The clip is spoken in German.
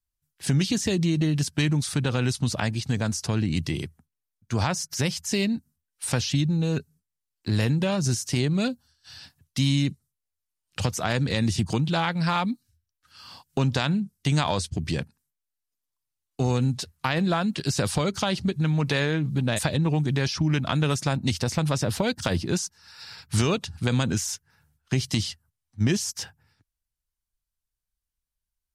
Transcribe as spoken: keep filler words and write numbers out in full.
Für mich ist ja die Idee des Bildungsföderalismus eigentlich eine ganz tolle Idee. Du hast sechzehn verschiedene Länder, Systeme, die trotz allem ähnliche Grundlagen haben und dann Dinge ausprobieren. Und ein Land ist erfolgreich mit einem Modell, mit einer Veränderung in der Schule, ein anderes Land nicht. Das Land, was erfolgreich ist, wird, wenn man es richtig misst,